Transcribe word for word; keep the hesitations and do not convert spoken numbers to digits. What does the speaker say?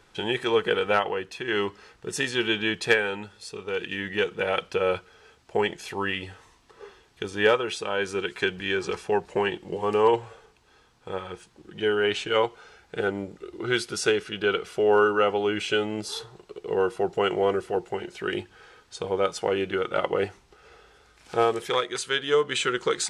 And you can look at it that way too, but it's easier to do ten so that you get that uh, zero point three, because the other size that it could be is a four point one zero uh, gear ratio, and who's to say if you did it four revolutions or four point one or four point three, so that's why you do it that way. Um, if you like this video, be sure to click subscribe.